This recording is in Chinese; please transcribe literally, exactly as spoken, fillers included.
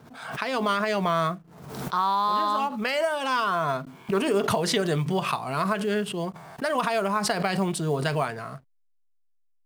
还有吗？还有吗？哦，我就说没了啦，我就有个口气有点不好，然后他就会说，那如果还有的话，下礼拜通知我再过来拿。